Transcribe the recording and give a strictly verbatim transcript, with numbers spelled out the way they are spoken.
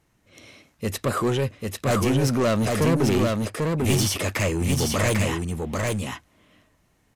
Это похоже, это похоже один из главных один кораблей. Из главных кораблей. Видите, какая у него броня? У него броня.